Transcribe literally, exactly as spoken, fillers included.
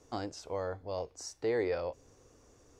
Or, well, stereo.